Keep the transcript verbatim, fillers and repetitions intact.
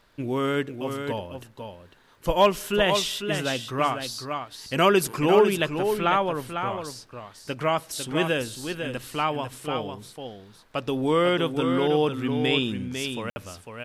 word, word of, God. of God. For all flesh, For all flesh is like grass, is like grass, and all its glory, all its like, glory the flower, like the flower of, grass. of grass. The grass, the grass withers, withers, and the flower, and the flower falls. falls. But the word, but the of, the word Lord of the Lord remains, remains forever. forever.